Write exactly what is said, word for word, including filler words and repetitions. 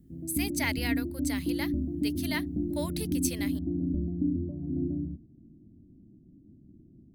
ସେ ଚାରିଆଡ଼କୁ ଚାହିଁଲା, ଦେଖିଲା କୋଉଠି କିଛି ନାହିଁ।